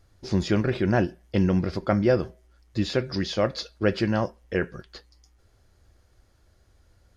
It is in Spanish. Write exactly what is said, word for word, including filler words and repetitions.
Función regional: el nombre fue cambiado: Desert Resorts Regional Airport.